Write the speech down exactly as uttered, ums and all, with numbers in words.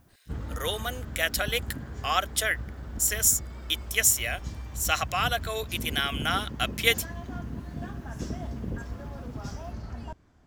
Roman क्याथोलिक् archdiocese इत्यस्य सहपालकौ इति नाम्ना अभ्यधि